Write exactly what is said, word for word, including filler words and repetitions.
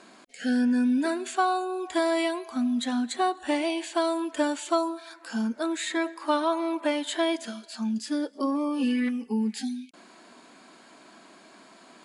可能南方的阳光照着北方的风，可能时光被吹走，从此无影无踪。